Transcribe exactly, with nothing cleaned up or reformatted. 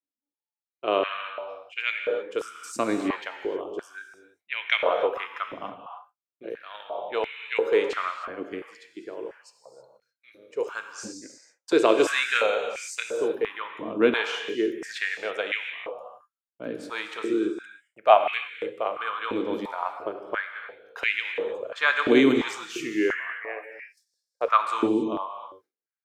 呃，就像你们就是上一集也讲过了，就是要干嘛都可以干嘛，对，然后又又可以抢篮板，又可以自己一条龙什么的，嗯，就很最少就是一个深度可以用嘛。Reddish 也之前也没有在用嘛，对，所以就是你把没你把没有用的东西拿换换一个可以用的回来。现在就唯一问题就是续约嘛，因为他当初啊、呃、